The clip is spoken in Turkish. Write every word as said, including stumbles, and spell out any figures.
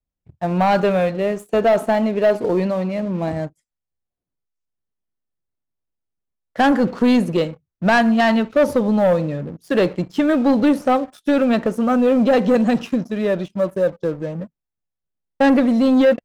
E, madem öyle, Seda senle biraz oyun oynayalım mı hayatım? Kanka quiz game. Ben yani paso bunu oynuyorum. Sürekli kimi bulduysam tutuyorum yakasından diyorum gel genel kültür yarışması yapacağız yani. Kanka bildiğin yer